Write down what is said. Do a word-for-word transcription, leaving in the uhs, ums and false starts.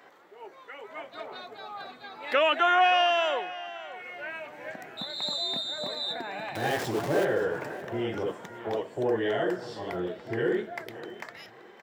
Go on, go, go! Max LeClaire gains of four yards on a carry.